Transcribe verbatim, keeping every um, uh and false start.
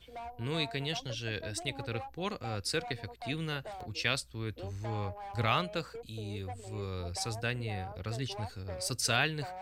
Ну и, конечно же, с некоторых пор церковь активно участвует в грантах и в создании различных социальных